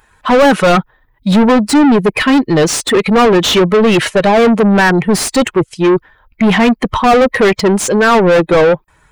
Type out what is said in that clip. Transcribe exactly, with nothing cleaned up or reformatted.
However, you will do me the kindness to acknowledge your belief that I am the man who stood with you behind the parlor curtains an hour ago.